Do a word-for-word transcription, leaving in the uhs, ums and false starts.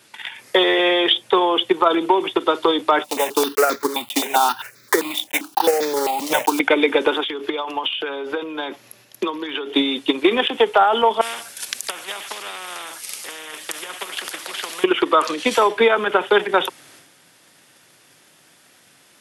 Ε, στο, στη Βαριμπόμπη, στο πλατό, υπάρχει ένα Toy που είναι έτσι ένα τελιστικό, μια πολύ καλή εγκατάσταση, η οποία όμως ε, δεν ε, νομίζω ότι κινδύνευσε. Και τα άλογα, τα διάφορα, ε, σε διάφορους τοπικούς ομίλους που υπάρχουν εκεί, τα οποία μεταφέρθηκαν στο